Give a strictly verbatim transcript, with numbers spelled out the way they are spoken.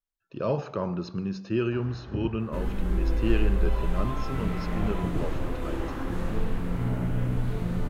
Die Aufgaben des Ministeriums wurden auf die Ministerien der Finanzen und des Inneren aufgeteilt.